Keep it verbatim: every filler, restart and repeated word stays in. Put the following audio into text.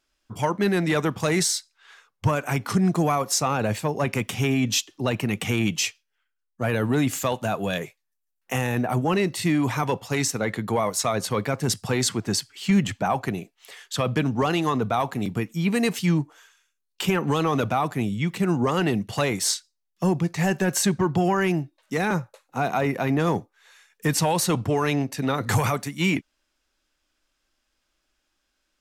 apartment in the other place, but I couldn't go outside. I felt like a cage, like in a cage, right? I really felt that way. And I wanted to have a place that I could go outside. So I got this place with this huge balcony. So I've been running on the balcony, but even if you can't run on the balcony, you can run in place. Oh, but Ted, that's super boring. Yeah, I, I, I know. It's also boring to not go out to eat.